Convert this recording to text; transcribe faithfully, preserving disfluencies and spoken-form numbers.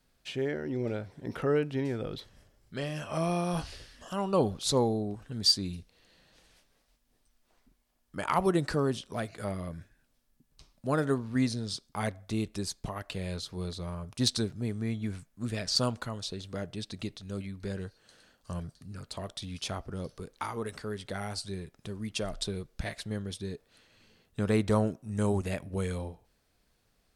share? You want to encourage any of those? Man, uh, I don't know. So let me see. Man, I would encourage, like, um, one of the reasons I did this podcast was um, just to, me, me and you, we've had some conversation about it, just to get to know you better, um, you know, talk to you, chop it up. But I would encourage guys to to reach out to PAX members that, you know, they don't know that well,